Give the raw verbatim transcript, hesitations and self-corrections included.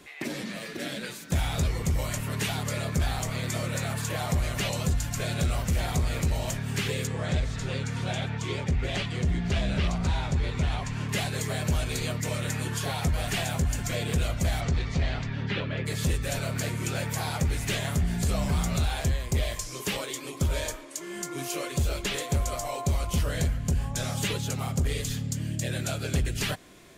Shit that'll make you let coppers down. So I'm like, yeah, new forty, new clip. New shorty suck dick, I'm the whole gon' trip. Then I'm switching my bitch in another nigga trap.